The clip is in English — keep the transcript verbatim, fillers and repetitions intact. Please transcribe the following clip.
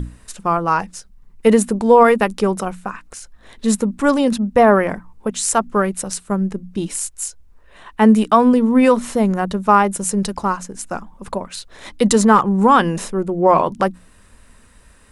of our lives. It is the glory that gilds our facts. It is the brilliant barrier which separates us from the beasts. And the only real thing that divides us into classes, though, of course, it does not run through the world like